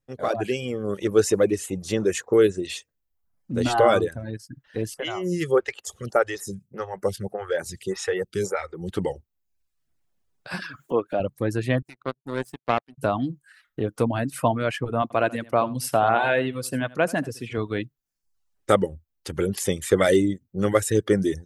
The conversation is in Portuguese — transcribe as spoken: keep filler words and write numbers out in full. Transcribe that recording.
um eu acho. quadrinho e você vai decidindo as coisas da Não, história? então esse esse não. Ih, vou ter que te contar desse numa próxima conversa, que esse aí é pesado, muito bom. Pô, cara, pois a gente continua esse papo então. Eu tô morrendo de fome, eu acho que eu vou dar uma paradinha pra almoçar e você me apresenta esse jogo aí. Tá bom, te apresento sim, você vai não vai se arrepender.